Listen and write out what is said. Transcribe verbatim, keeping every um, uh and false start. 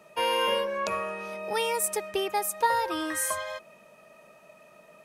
We used to be best buddies.